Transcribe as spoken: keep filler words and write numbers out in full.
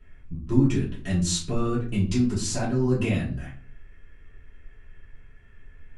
booted and spurred into the saddle again.